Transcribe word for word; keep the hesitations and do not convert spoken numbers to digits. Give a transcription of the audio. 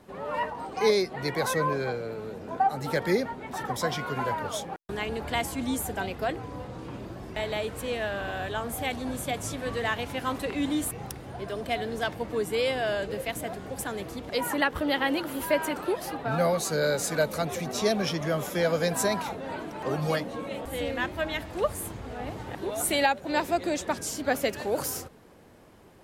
et des personnes euh, handicapées. C'est comme ça que j'ai connu la course. On a une classe Ulysse dans l'école. Elle a été euh, lancée à l'initiative de la référente Ulysse. Et donc elle nous a proposé euh, de faire cette course en équipe. Et c'est la première année que vous faites cette course ou pas? Non, c'est, c'est la trente-huitième, j'ai dû en faire vingt-cinq au moins. C'est ma première course. Ouais. C'est la première fois que je participe à cette course.